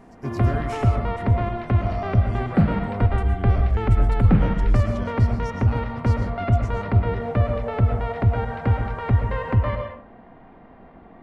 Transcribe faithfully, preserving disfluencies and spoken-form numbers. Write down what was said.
It's very shocking to me. Uh, Ian Rappaport tweeted out, patrons claim that J C Jackson is not expected to travel with